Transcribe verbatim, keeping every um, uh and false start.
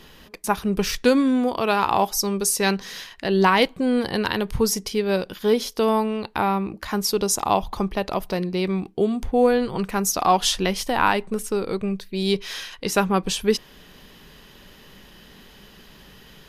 Sachen bestimmen oder auch so ein bisschen leiten in eine positive Richtung, ähm, kannst du das auch komplett auf dein Leben umpolen und kannst du auch schlechte Ereignisse irgendwie, ich sag mal, beschwichtigen.